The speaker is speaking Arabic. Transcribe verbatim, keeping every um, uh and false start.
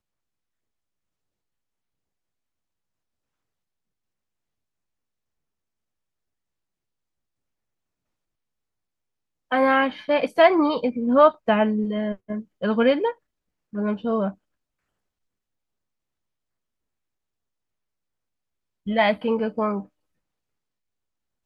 انا عارفاه، استني، اللي هو بتاع ال- الغوريلا، ولا مش هو؟ لا، كينج كونج.